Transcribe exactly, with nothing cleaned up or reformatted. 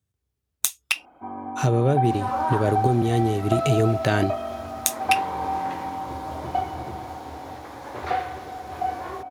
Aba babiri nibaruga omu myanya ebiri ey'omutaano.